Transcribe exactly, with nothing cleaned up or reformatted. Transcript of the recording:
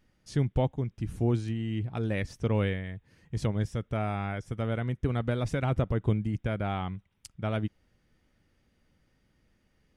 un po' con tifosi all'estero e insomma è stata, è stata veramente una bella serata, poi condita da, dalla vittoria.